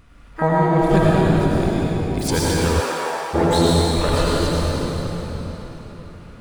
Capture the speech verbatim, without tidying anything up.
Our friend, he said to her,